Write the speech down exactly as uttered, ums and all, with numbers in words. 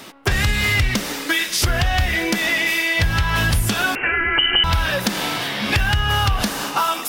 Betray me, I survive. Now I'm